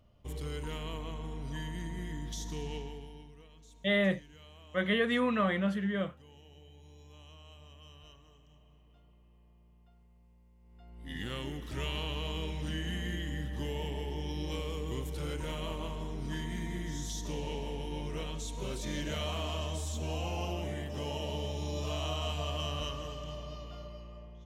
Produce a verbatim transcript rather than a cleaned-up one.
Eh, porque yo di uno y no sirvió.